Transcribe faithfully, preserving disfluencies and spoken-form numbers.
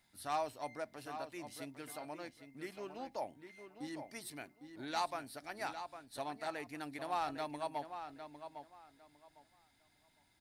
Sa House of Representatives single sa umano'y nilulutong impeachment laban sa kanya, samantala itinang ginawa ng mga